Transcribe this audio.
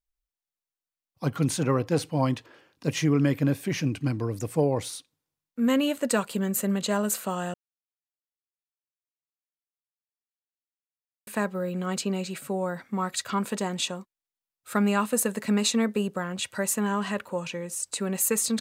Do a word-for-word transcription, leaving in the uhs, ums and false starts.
I consider at this point that she will make an efficient member of the force. Many of the documents in Majella's file February nineteen eighty-four marked confidential from the office of the Commissioner B Branch Personnel Headquarters to an assistant